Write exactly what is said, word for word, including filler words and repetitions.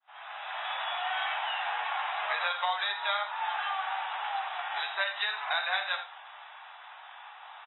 مثل باوليتا يسجل الهدف